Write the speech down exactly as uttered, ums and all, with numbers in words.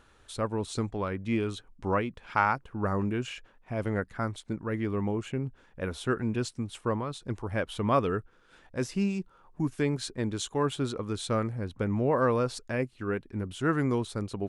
Several simple ideas: bright, hot, roundish, having a constant regular motion at a certain distance from us, and perhaps some other, as he who thinks and discourses of the sun has been more or less accurate in observing those sensible